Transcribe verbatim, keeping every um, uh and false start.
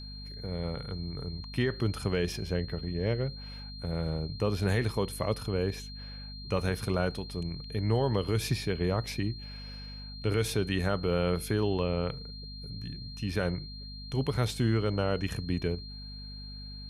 uh, een, een keerpunt geweest in zijn carrière. Uh, dat is een hele grote fout geweest. Dat heeft geleid tot een enorme Russische reactie. De Russen die hebben veel... Uh, die, die zijn troepen gaan sturen naar die gebieden.